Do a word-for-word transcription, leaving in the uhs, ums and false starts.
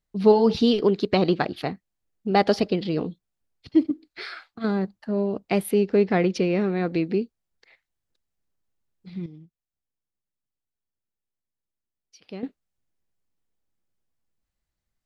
वो ही उनकी पहली वाइफ है। मैं तो सेकेंडरी हूँ। हाँ, तो ऐसे ही कोई गाड़ी चाहिए हमें अभी भी। हम्म। ठीक है।